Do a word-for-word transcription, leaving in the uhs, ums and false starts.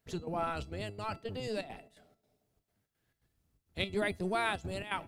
to the wise men not to do that. And direct the wise men out